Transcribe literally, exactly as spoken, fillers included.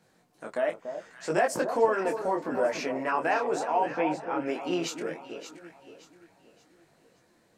Okay? So that's the chord and the chord progression. Now that was all based on the E string.